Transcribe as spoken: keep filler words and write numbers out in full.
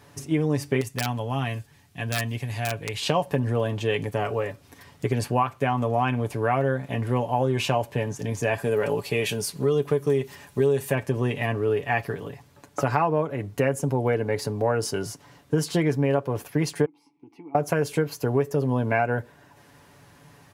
It's evenly spaced down the line, and then you can have a shelf pin drilling jig that way. You can just walk down the line with your router and drill all your shelf pins in exactly the right locations really quickly, really effectively, and really accurately. So how about a dead simple way to make some mortises? This jig is made up of three strips. The two outside strips, their width doesn't really matter.